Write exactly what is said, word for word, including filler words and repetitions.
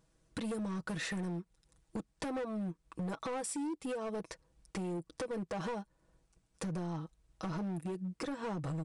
प्रियमाकर्षणम् उत्तमं न आसीत् यावत् ते उक्तवन्तः तदा अहं व्यग्रः अभवम्।